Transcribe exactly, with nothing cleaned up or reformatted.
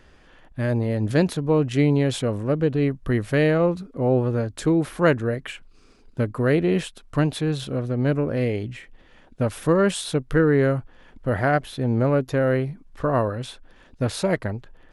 and the invincible genius of liberty prevailed over the two Fredericks, the greatest princes of the Middle Age, the first superior perhaps in military prowess, the second